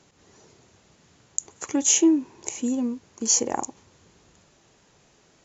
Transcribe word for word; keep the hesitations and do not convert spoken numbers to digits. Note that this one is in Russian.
включи фильм и сериал